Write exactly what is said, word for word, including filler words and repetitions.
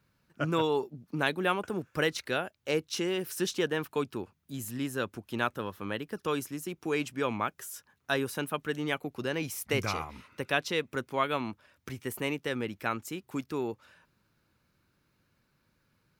Но най-голямата му пречка е, че в същия ден, в който излиза по кината в Америка, той излиза и по Ейч Би О Max, а и освен това преди няколко дена изтече. Да. Така че предполагам притеснените американци, които